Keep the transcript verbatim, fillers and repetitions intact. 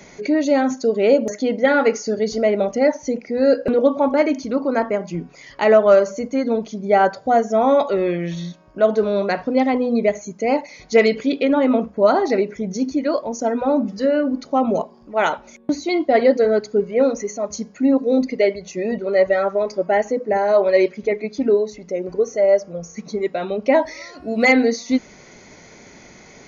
que j'ai instauré. Bon, ce qui est bien avec ce régime alimentaire, c'est que on ne reprend pas les kilos qu'on a perdus. Alors euh, c'était donc il y a trois ans, euh, lors de mon, ma première année universitaire, j'avais pris énormément de poids, j'avais pris dix kilos en seulement deux ou trois mois. Voilà. On suit une période de notre vie où on s'est senti plus ronde que d'habitude, on avait un ventre pas assez plat, où on avait pris quelques kilos suite à une grossesse, bon, ce qui n'est pas mon cas, ou même suite